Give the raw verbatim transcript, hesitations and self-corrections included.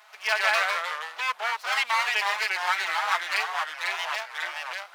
किया जाएगा। तो बहुत सारी मांग लेकर के